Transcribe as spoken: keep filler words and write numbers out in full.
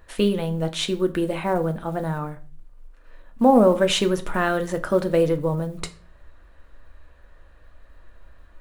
feeling that she would be the heroine of an hour. Moreover, she was proud as a cultivated woman